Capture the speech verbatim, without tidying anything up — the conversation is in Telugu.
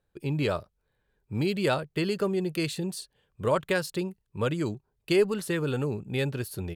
ఇండియా మీడియా, టెలికమ్యూనికేషన్స్, బ్రాడ్కాస్టింగ్ మరియు కేబుల్ సేవలను నియంత్రిస్తుంది.